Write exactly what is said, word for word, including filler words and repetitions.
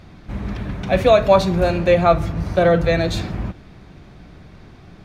I feel like Washington, they have better advantage.